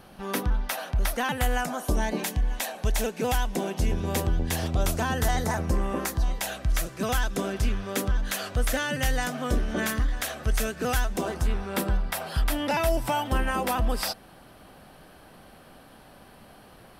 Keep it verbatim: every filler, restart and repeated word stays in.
Oscar la mosari, botogo wa mojimo. Oscar la moji, botogo wa mojimo. Oscar la mona, botogo wa mojimo. Nga ufa mwana wa moshi.